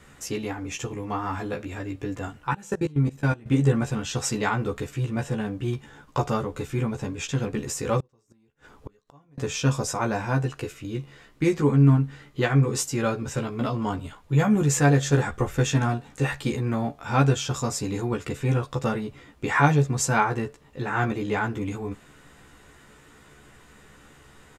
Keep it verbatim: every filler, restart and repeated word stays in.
اللي عم يشتغلوا معها هلا بهذه البلدان. على سبيل المثال بيقدر مثلا الشخص اللي عنده كفيل مثلا بقطر وكفيله مثلا بيشتغل بالاستيراد والتصدير، وإقامة الشخص على هذا الكفيل بيقدروا انهم يعملوا استيراد مثلا من المانيا، ويعملوا رسالة شرح بروفيشنال تحكي انه هذا الشخص اللي هو الكفيل القطري بحاجة مساعدة العامل اللي عنده اللي هو